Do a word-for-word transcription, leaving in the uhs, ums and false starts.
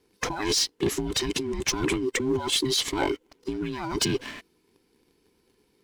twice before taking their children to watch this film. In reality,